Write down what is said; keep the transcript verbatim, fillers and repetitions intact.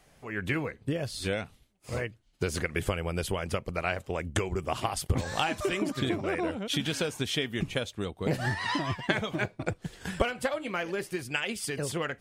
what you're doing. Yes. Yeah. Right. This is going to be funny when this winds up, but then I have to, like, go to the hospital. I have things to do later. She just has to shave your chest real quick. But I'm telling you, my list is nice. It's He'll, sort of